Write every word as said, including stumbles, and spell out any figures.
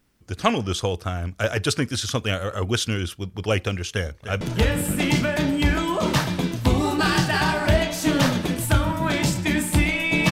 the tunnel this whole time. I, I just think this is something our, our listeners would, would like to understand. I, yes, even you.